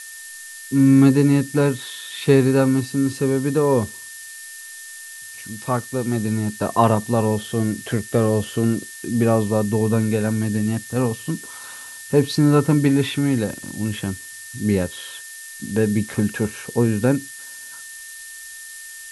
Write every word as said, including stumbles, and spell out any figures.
medeniyetler şehri denmesinin sebebi de o. Farklı medeniyetler, Araplar olsun, Türkler olsun, biraz daha doğudan gelen medeniyetler olsun. Hepsinin zaten birleşimiyle oluşan bir yer ve bir kültür. O yüzden